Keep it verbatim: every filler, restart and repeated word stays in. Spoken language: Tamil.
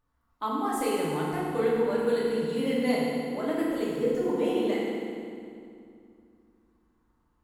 அம்மா செய்யற மட்டன் குழம்பு வறுவலுக்கு ஈடுன்னு உலகத்துல எதுவுமே இல்ல.